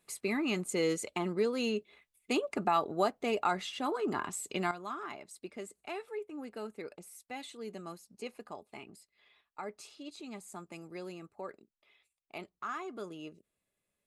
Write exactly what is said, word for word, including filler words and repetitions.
experiences and really think about what they are showing us in our lives, because everything we go through, especially the most difficult things, are teaching us something really important. And I believe